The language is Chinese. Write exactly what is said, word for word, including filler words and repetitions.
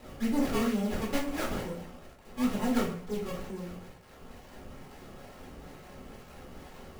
一个成员是分特殊的，一百种这个是